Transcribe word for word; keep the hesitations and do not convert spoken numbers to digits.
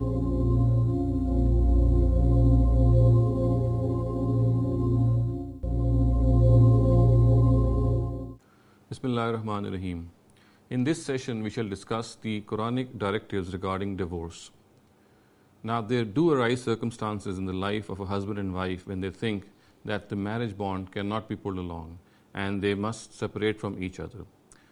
Bismillahirrahmanirrahim. In this session, we shall discuss the Quranic directives regarding divorce. Now, there do arise circumstances in the life of a husband and wife when they think that the marriage bond cannot be pulled along and they must separate from each other.